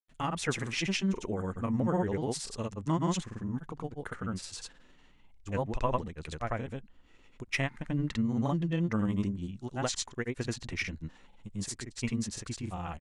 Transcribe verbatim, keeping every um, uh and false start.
observations or memorials of the most remarkable occurrences, as well public as private, which happened in London during the less great visitation in sixteen sixty-five.